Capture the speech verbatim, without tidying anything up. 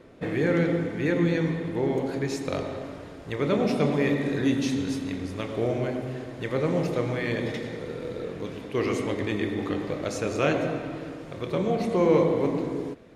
Веруем во Христа. Не потому, что мы лично с Ним знакомы, не потому, что мы вот, тоже смогли Его как-то осязать, а потому, что вот